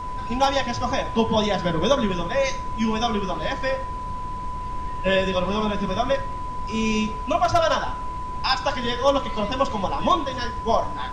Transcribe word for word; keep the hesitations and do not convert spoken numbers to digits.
y no había que escoger. Tú podías ver W W E y W W F, eh, digo W W E, y no pasaba nada hasta que llegó lo que conocemos como la Monday Night War.